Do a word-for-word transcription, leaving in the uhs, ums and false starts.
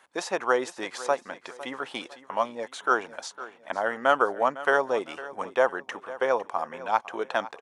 This had raised the excitement to fever heat among the excursionists, and I remember one fair lady who endeavored to prevail upon me not to attempt it.